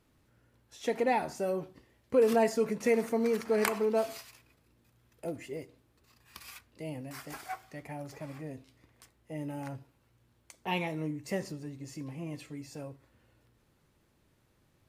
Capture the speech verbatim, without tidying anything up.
Let's check it out. So put a nice little container for me. Let's go ahead and open it up. Oh shit. Damn, that that, that kind was kind of good. And uh, I ain't got no utensils, as you can see my hands free, so